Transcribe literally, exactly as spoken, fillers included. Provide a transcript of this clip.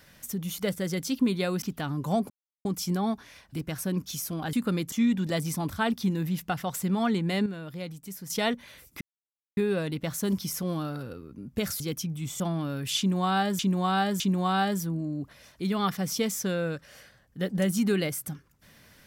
ceux du sud-est asiatique, mais il y a aussi un grand continent, des personnes qui sont issues comme études ou de l'Asie centrale qui ne vivent pas forcément les mêmes réalités sociales que que les personnes qui sont euh, perçues asiatiques du sang euh, chinoises, chinoises, chinoises ou ayant un faciès euh, d'Asie de l'Est.